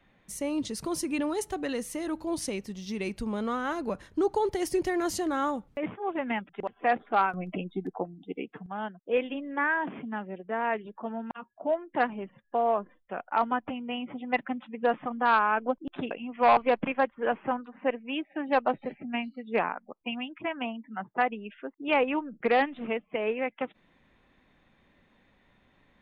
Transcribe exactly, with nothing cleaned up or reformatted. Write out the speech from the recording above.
Recentes conseguiram estabelecer o conceito de direito humano à água no contexto internacional. Esse movimento de acesso à água entendido como direito humano, ele nasce, na verdade, como uma contrarresposta a uma tendência de mercantilização da água que envolve a privatização dos serviços de abastecimento de água. Tem um incremento nas tarifas e aí o grande receio é que as